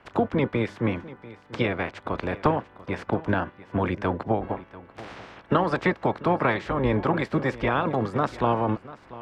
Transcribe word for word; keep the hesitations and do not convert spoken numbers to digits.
Skupni pesmi, ki je več kot le to, je skupna molitev k Bogu. No, v začetku oktobra je šel njen drugi studijski album z naslovom